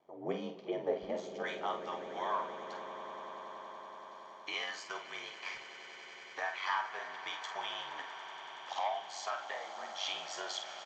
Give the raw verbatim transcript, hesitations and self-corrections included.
Week in the history of the world is the week that happened between Palm Sunday, when Jesus